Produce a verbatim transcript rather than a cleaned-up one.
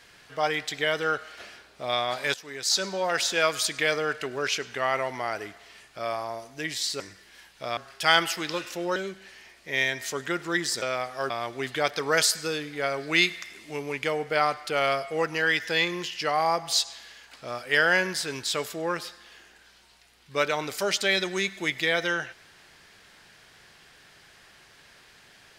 Everybody together uh, as we assemble ourselves together to worship God Almighty. Uh, these uh, times we look forward to, and for good reason. Uh, our, uh, we've got the rest of the uh, week when we go about uh, ordinary things, jobs, uh, errands, and so forth. But on the first day of the week, we gather